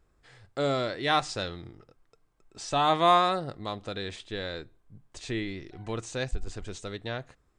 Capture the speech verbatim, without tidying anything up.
Uh, já jsem Sáva, mám tady ještě tři borce, chcete se představit nějak?